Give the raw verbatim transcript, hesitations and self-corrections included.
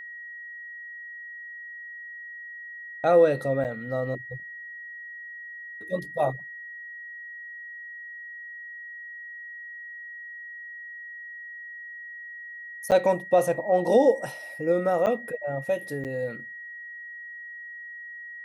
Ah ouais, quand même. Non, non, non. Je compte pas. Ça compte pas. Ça compte- En gros, le Maroc, en fait, euh,